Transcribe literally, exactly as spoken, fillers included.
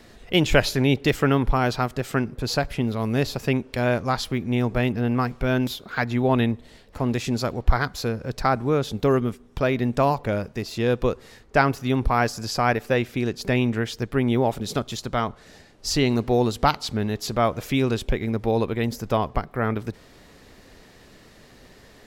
Interestingly, different umpires have different perceptions on this. I think uh, last week Neil Bainton and Mike Burns had you on in conditions that were perhaps a, a tad worse, and Durham have played in darker this year, but down to the umpires to decide if they feel it's dangerous, they bring you off. And it's not just about seeing the ball as batsmen, it's about the fielders picking the ball up against the dark background of the